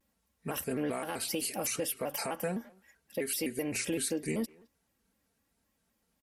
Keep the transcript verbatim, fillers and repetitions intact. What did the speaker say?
Nachdem Lara sich ausgespart hatte, rückt sie den Schlüssel mit